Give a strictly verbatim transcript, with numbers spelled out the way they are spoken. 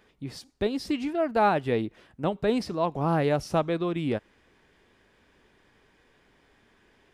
E pense de verdade aí. Não pense logo, ah, é a sabedoria.